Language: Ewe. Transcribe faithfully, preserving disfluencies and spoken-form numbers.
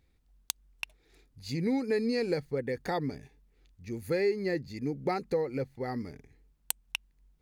Dzinu nenie le ƒe ɖeka me. Dzovee nye dzinu gbãtɔ le ƒea me.